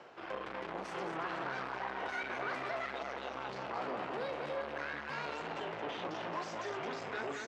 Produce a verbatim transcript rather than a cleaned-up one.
Musst du machen. Musst du, musst du, musst du.